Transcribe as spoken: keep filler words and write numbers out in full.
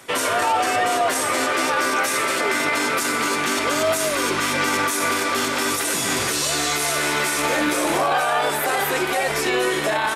When the world starts to get you down.